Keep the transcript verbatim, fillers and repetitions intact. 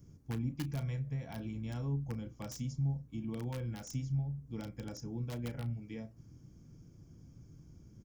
políticamente alineado con el fascismo y luego el nazismo durante la Segunda Guerra Mundial.